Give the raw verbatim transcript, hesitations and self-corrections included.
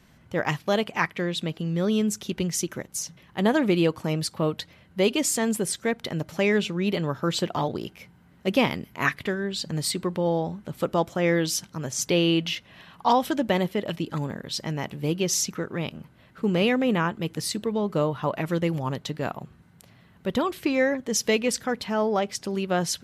They're athletic actors making millions keeping secrets. Another video claims, quote, Vegas sends the script and the players read and rehearse it all week. Again, actors and the Super Bowl, the football players on the stage, all for the benefit of the owners and that Vegas secret ring, who may or may not make the Super Bowl go however they want it to go. But don't fear, this Vegas cartel likes to leave us